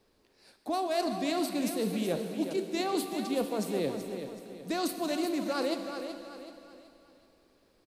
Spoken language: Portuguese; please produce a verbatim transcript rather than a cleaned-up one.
Qual era o Deus que ele servia? O que Deus podia fazer? Deus poderia livrar ele?